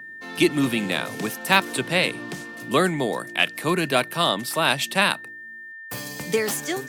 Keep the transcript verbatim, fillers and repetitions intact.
Get moving now with Tap to Pay. Learn more at coda dot com slash tap. There's still